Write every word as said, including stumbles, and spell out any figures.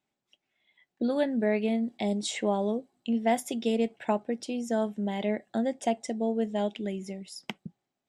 Bloembergen and Swallow investigated properties of matter undetectable without lasers.